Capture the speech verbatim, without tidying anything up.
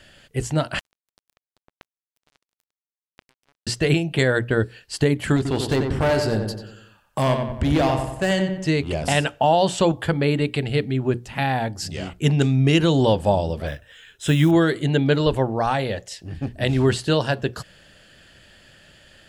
it's not. Stay in character, stay truthful, stay present, um, be authentic, yes. and also comedic and hit me with tags yeah. in the middle of all of it. So you were in the middle of a riot, and you were still had the